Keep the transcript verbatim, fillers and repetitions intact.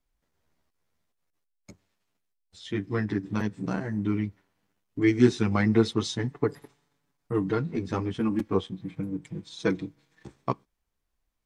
Statement इतना इतना and during various reminders were sent but have done examination of the prosecution witness. चलिए अब